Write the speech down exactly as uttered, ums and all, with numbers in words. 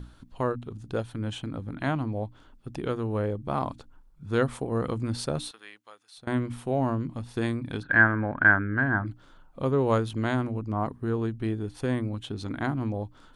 part of the definition of an animal, but the other way about. Therefore, of necessity, by the same form, a thing is animal and man. Otherwise, man would not really be the thing which is an animal,